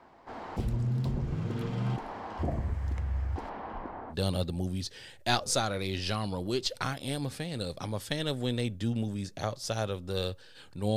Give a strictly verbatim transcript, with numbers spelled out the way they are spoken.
done other movies outside of their genre, which I am a fan of. I'm a fan of when they do movies outside of the normal